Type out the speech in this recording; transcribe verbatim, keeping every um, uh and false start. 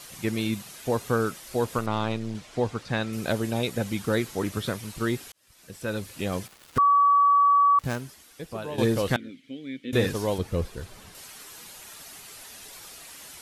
give me four for four for nine, four for ten every night. That'd be great. Forty percent from three instead of you know tens. It's but a roller it is. Kind of, it is a roller coaster.